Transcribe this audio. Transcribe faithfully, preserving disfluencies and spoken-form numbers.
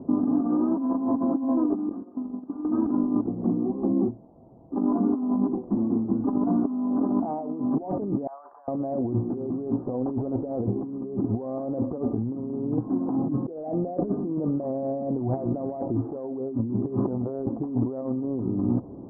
Man was filled with phonies when I saw the cutest one approaching me. She said, I've never seen a man who has not watched a show where you could convert to brony.